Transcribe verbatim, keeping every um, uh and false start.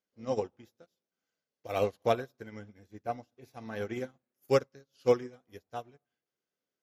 no golpistas, para los cuales tenemos, necesitamos esa mayoría fuerte, sólida y estable